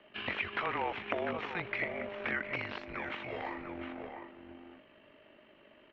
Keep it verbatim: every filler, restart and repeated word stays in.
If you cut off all thinking, there is no form.